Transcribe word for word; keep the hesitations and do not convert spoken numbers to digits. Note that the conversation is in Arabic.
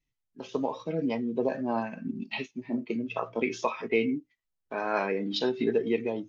بس مؤخرا يعني بدأنا نحس إن إحنا ممكن نمشي على الطريق الصح تاني. فيعني شغفي بدأ يرجع